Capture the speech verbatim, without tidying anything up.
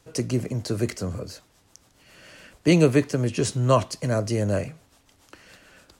to give into victimhood. Being a victim is just not in our D N A.